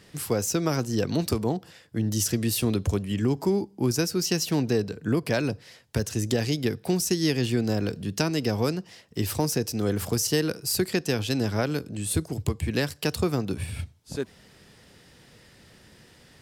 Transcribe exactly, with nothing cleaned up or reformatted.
fois ce mardi à Montauban, une distribution de produits locaux aux associations d'aide locales. Patrice Garrigue, conseiller régional du Tarn-et-Garonne, et Francette Noël-Frociel, secrétaire générale du Secours populaire quatre-vingt-deux. C'est...